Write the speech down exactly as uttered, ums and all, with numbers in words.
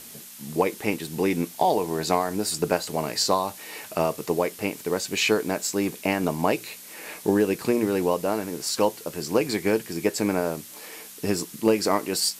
white paint just bleeding all over his arm. This is the best one I saw, uh, but the white paint for the rest of his shirt and that sleeve and the mic were really clean, really well done. I think the sculpt of his legs are good because it gets him in a, his legs aren't just